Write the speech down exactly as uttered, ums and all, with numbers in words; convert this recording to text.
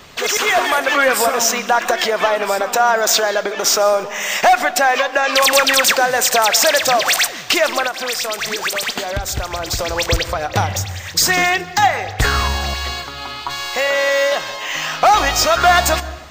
Yeah, man, the brave want to see Doctor K. Vine, man, a Taurus Riley, big the sound. Every time you don't know more musical, let's talk. Set it up. Cave man, I feel sound to you, don't be a Rasta man, son, I'm going to fire axe. Sing, hey! Hey! Oh, it's so bad to